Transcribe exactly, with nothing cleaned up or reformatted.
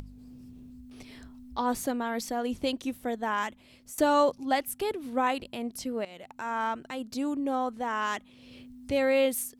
Awesome, Araceli. Thank you for that. So let's get right into it. Um, I do know that there is